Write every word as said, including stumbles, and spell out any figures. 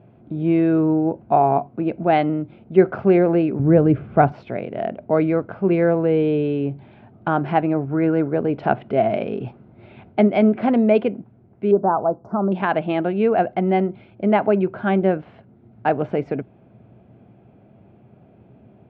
you are, when you're clearly really frustrated, or you're clearly um, having a really, really tough day, and, and kind of make it be about like, tell me how to handle you. And then in that way, you kind of, I will say, sort of